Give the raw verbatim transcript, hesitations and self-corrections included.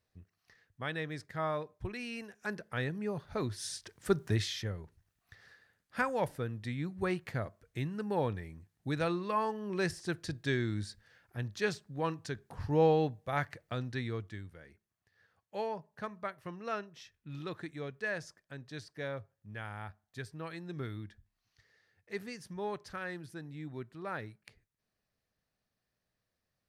My name is Carl Pullein, and I am your host for this show. How often do you wake up in the morning with a long list of to-dos and just want to crawl back under your duvet? Or come back from lunch, look at your desk and just go, nah, just not in the mood. If it's more times than you would like,